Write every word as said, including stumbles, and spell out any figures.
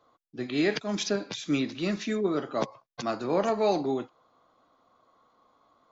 De gearkomste smiet gjin fjurwurk op, mar duorre wol goed.